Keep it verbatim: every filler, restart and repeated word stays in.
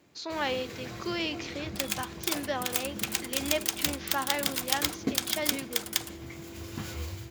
La chanson a été coécrite par Timberlake, les Neptunes Pharrell Williams et Chad Hugo.